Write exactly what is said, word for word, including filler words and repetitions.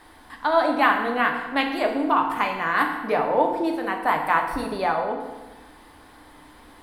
เอออีกอย่างหนึ่งอะแม็กกี้อย่าเพิ่งบอกใครนะเดี๋ยวพี่จะนัดแจกการ์ดทีเดียว